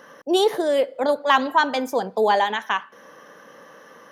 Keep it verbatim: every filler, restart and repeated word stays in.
นี่คือรุกล้ำความเป็นส่วนตัวแล้วนะคะ